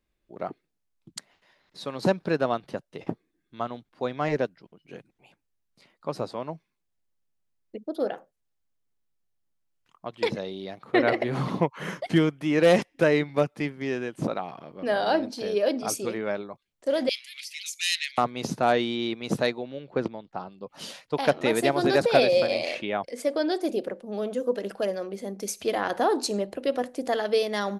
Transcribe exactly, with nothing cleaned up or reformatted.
Sono sempre davanti a te, ma non puoi mai raggiungermi. Cosa sono? Il futuro. Oggi sei ancora più, più diretta e imbattibile del no, no, oggi, oggi sì. Livello. Te l'ho detto. Ma mi stai, mi stai comunque smontando. Tocca eh, a te, vediamo se riesco a restare in scia. Secondo te ti propongo un gioco per il quale non mi sento ispirata? Oggi mi è proprio partita la vena un